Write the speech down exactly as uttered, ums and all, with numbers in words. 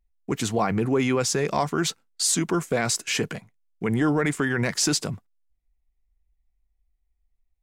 which is why Midway U S A offers super fast shipping when you're ready for your next system.